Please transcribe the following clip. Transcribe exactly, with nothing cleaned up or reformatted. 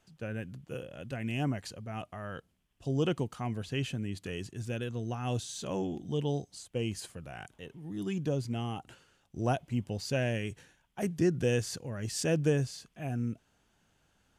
the, the dynamics about our political conversation these days is that it allows so little space for that. It really does not let people say, I did this or I said this, and